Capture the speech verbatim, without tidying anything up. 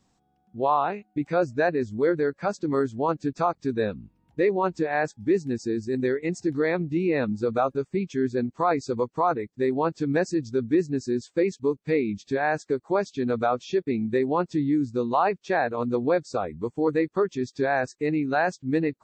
Why? Because that is where their customers want to talk to them. They want to ask businesses in their Instagram D Ms about the features and price of a product. They want to message the business's Facebook page to ask a question about shipping. They want to use the live chat on the website before they purchase to ask any last-minute